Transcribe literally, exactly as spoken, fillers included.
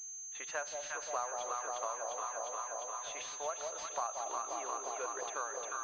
She tests the flowers with her tongue. She selects a spot that will yield good return.